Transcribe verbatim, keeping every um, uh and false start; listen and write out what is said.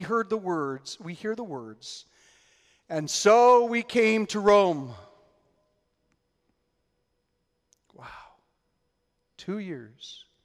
heard the words, we hear the words, and so we came to Rome. Wow. Two years